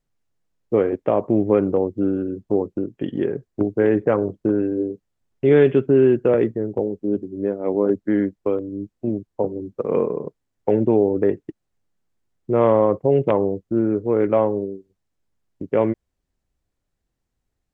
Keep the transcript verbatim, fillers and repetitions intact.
对，大部分都是硕士毕业，除非像是因为就是在一间公司里面还会去分不同的工作类型，那通常是会让